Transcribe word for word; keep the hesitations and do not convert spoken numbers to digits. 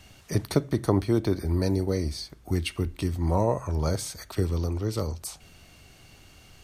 It could be computed in many ways, which would give more or less equivalent results.